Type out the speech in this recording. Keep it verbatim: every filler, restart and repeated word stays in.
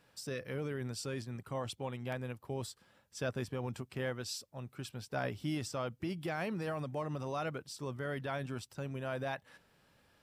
there earlier in the season in the corresponding game. Then, of course, South East Melbourne took care of us on Christmas Day here. So big game. They're on the bottom of the ladder, but still a very dangerous team. We know that.